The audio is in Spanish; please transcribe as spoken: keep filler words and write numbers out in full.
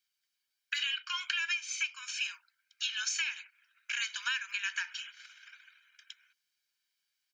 Pero el cónclave se confió y los Zerg retomaron el ataque.